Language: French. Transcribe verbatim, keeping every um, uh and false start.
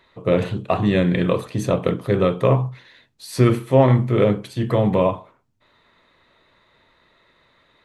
s'appelle Alien et l'autre qui s'appelle Predator, se font un peu un petit combat.